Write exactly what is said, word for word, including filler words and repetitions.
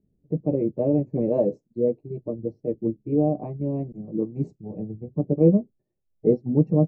Esto es para evitar enfermedades, ya que cuando se cultiva año a año lo mismo en el mismo terreno, es mucho más